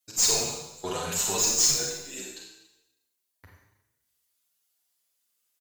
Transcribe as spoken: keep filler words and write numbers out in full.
Sitzung wurde ein Vorsitzender gewählt.